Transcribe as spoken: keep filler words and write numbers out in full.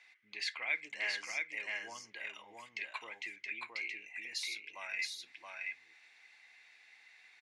Described as described a as wonder a of wonder decorative, of decorative beauty, beauty, a sublime, sublime